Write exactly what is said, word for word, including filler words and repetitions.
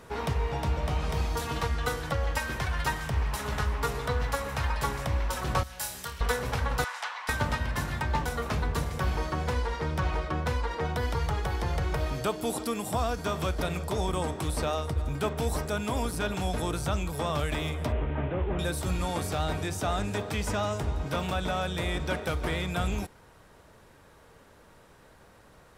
د پښتونخوا د وطن کورو کوسا د پښتنو ظلم غورځنګ غواړي د ولسونو ساند ساند کیسا د ملالې د ټپې ننګ